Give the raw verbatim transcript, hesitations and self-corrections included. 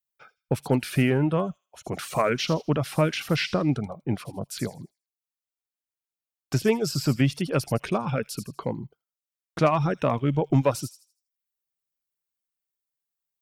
aufgrund fehlender, aufgrund falscher oder falsch verstandener Informationen. Deswegen ist es so wichtig, erstmal Klarheit zu bekommen. Klarheit darüber, um was es